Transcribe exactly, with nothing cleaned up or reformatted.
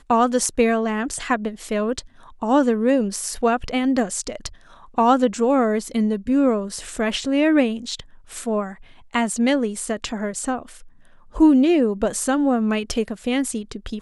All the spare lamps have been filled, all the rooms swept and dusted, all the drawers in the bureaus freshly arranged, for, as Milly said to herself, who knew but someone might take a fancy to peep